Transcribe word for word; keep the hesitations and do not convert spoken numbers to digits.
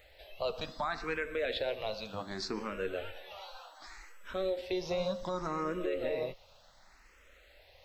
और फिर पांच मिनट में अशार नाजिल हो गए। सुभान अल्लाह। हाफिज़े कुरान है